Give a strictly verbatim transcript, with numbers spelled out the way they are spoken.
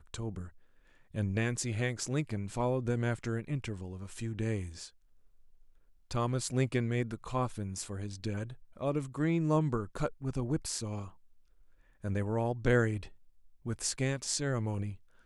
October, and Nancy Hanks Lincoln followed them after an interval of a few days. Thomas Lincoln made the coffins for his dead out of green lumber cut with a whipsaw, and they were all buried, with scant ceremony,